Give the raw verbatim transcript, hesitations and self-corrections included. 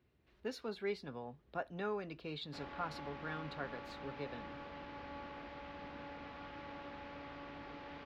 This was reasonable, but no indications of possible ground targets were given.